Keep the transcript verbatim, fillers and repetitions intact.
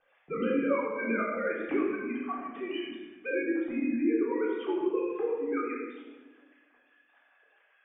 The Mendo and they are very skilled in these computations, that it exceeds the enormous total of forty millions.